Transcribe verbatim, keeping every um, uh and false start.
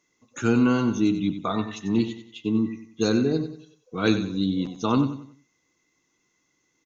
können Sie die Bank nicht hinstellen, weil Sie sonst